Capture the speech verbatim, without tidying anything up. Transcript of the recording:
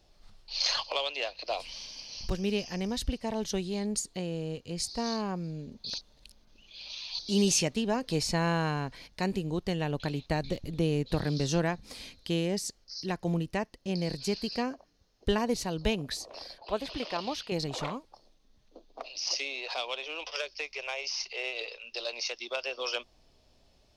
Hola, bon dia, què tal? Doncs pues mire, anem a explicar als oients eh, esta um, iniciativa que, que han tingut en la localitat de Torrembesora, que és la comunitat energètica Pla de Salvencs. Pot explicar-nos què és això? Sí, a veure, és un projecte que naix eh, de la iniciativa de dos empreses